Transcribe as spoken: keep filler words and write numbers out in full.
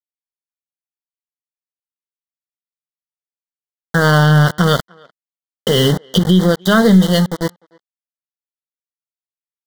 Uh, allora, eh, ti dico già che mi sento